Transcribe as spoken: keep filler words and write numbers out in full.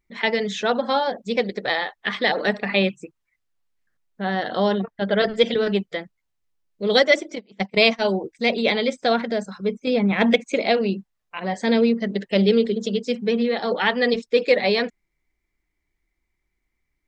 حاجة نشربها، دي كانت بتبقى أحلى أوقات في حياتي. فا اه الفترات دي حلوة جدا، ولغاية دلوقتي بتبقي فاكراها. وتلاقي أنا لسه واحدة صاحبتي يعني عدى كتير قوي على ثانوي، وكانت بتكلمني تقولي انتي جيتي في بالي بقى، وقعدنا نفتكر أيام